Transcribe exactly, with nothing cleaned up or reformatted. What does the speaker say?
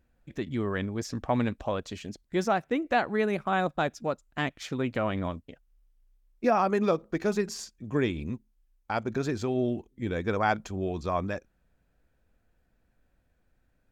that you were in with some prominent politicians, because I think that really highlights what's actually going on here. Yeah, I mean, look, because it's green and because it's all, you know, going to add towards our net